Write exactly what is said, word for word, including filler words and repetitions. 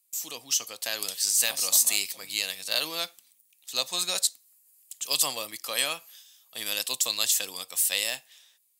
fura húsokat árulnak, ez a zebra steak, meg ilyeneket árulnak, és lapozgatsz, és ott van valami kaja, ami mellett ott van Nagyferónak a feje,